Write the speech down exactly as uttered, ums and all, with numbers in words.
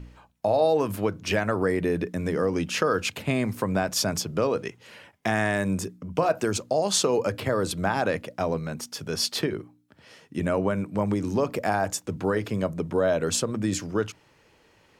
All of what generated in the early church came from that sensibility. And but there's also a charismatic element to this too. You know, when when we look at the breaking of the bread or some of these rich